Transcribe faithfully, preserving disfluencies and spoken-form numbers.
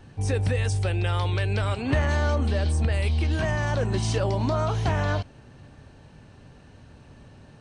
To this phenomenon now, let's make it loud and let's show them all how.